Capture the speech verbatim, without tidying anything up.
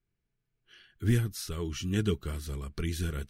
Viac sa už nedokázala prizerať